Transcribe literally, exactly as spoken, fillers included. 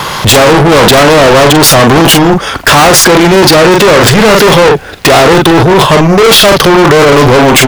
જ્યારે હું અજાણ્યા અવાજો સાંભળું છું, ખાસ કરીને જ્યારે તે અડધી રાતે હોય, ત્યારે તો હું હંમેશા થોડો ડર અનુભવું છું.